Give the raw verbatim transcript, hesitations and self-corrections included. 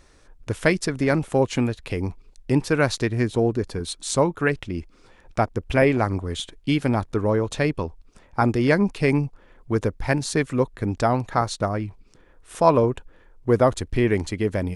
The fate of the unfortunate king interested his auditors so greatly that the play languished even at the royal table, and the young king, with a pensive look and downcast eye, followed, without appearing to give any